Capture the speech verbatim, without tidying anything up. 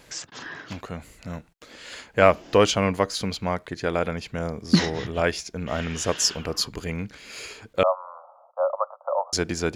Okay, ja. Ja, Deutschland und Wachstumsmarkt geht ja leider nicht mehr so leicht in einem Satz unterzubringen. Ähm, ja, aber gibt's ja auch ist ja dieser